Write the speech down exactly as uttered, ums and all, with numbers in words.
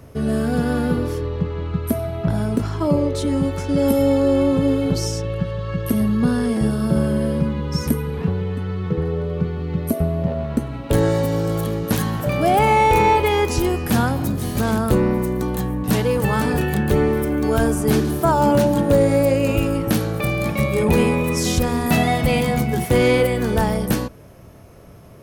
Love, I'll hold you close in my arms. Where did you come from, pretty one? Was it far away? Your wings shine in the fading light.